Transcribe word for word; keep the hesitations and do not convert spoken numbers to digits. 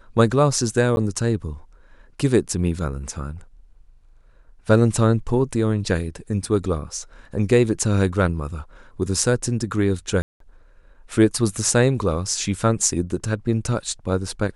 My glass is there on the table. Give it to me, Valentine. Valentine poured the orangeade into a glass and gave it to her grandmother with a certain degree of dread, for it was the same glass she fancied that had been touched by the spectre.